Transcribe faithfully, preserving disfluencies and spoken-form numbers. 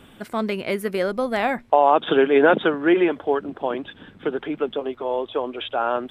the funding is available there. Oh, absolutely, and that's a really important point for the people of Donegal to understand.